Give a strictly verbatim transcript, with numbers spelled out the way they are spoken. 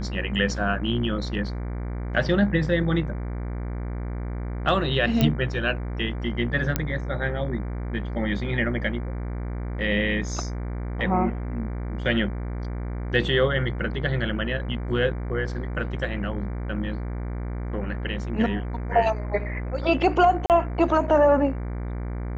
enseñar inglés a niños y eso. Ha sido una experiencia bien bonita. Ah, bueno, y ahí Ujú. mencionar que, que, que interesante que es trabajar en Audi. De hecho, como yo soy ingeniero mecánico, es, es un, Ajá. un sueño. De hecho, yo en mis prácticas en Alemania y pude, pude hacer mis prácticas en Audi también. Fue una experiencia No, increíble. hombre. Oye, ¿qué planta? ¿Qué planta de Audi?